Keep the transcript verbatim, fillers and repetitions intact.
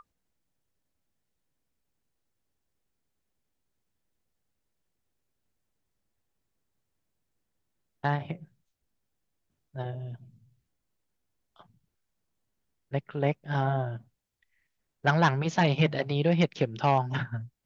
ใช่เออเล็กๆอ่าหลังๆมีใส่เห็ดอันนี้ด้วยเห็ดเข็มทอง